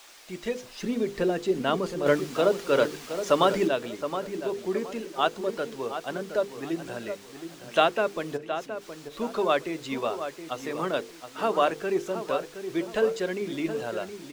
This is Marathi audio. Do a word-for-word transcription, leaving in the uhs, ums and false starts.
तिथेच श्री विठ्ठलाचे नामस्मरण करत करत समाधी लागली. समाधी व कुडीतील आत्मतत्व अनंतात विलीन झाले. जाता पंढरीचा सुख वाटे जीवा असे म्हणत हा वारकरी संत विठ्ठल चरणी लीन झाला.